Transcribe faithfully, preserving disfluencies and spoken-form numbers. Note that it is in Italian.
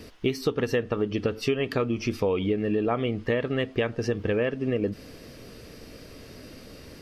Esso presenta vegetazione caducifoglie nelle lame interne e piante sempreverdi nelle